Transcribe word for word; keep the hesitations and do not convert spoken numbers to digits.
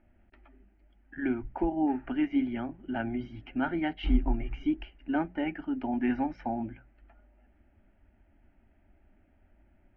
Le coro brésilien, la musique mariachi au Mexique, l'intègre dans des ensembles.